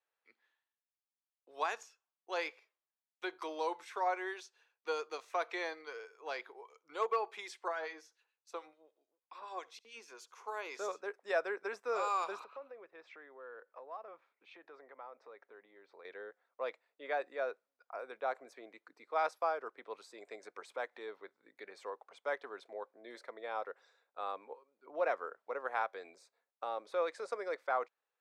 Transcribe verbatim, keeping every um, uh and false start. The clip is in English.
What? Like, the Globetrotters, the, the fucking, like, Nobel Peace Prize, some... Oh, Jesus Christ. So, there, yeah, there, there's the Ugh. there's the fun thing with history where a lot of shit doesn't come out until, like, thirty years later. Or, like, you got, you got either documents being de- declassified or people just seeing things in perspective with good historical perspective, or just more news coming out, or um, whatever. Whatever happens. Um, so, like, so something like Fauci